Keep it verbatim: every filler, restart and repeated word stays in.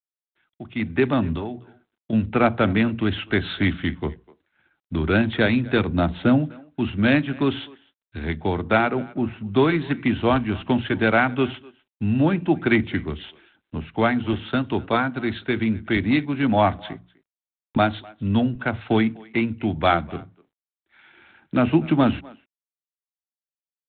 o que demandou um tratamento específico. Durante a internação, os médicos recordaram os dois episódios considerados muito críticos, nos quais o Santo Padre esteve em perigo de morte, mas nunca foi entubado. Nas últimas